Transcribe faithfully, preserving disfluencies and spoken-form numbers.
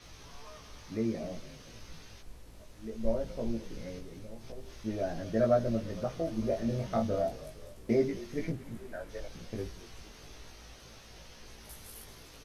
ليه اه الإضاءات خلص يعني الإضاءات خلص بيبقى عندنا بعد ما بنذبحه بيبقى منه حبة بقى. هي دي الفكرة اللي عندنا في الفريق.